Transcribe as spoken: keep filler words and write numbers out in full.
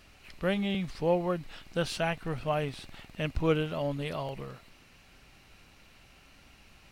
bringing forward the sacrifice and put it on the altar.